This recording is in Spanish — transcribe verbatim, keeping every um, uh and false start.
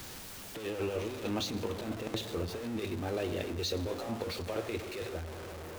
pero los ríos más importantes proceden del Himalaya y desembocan por su parte izquierda,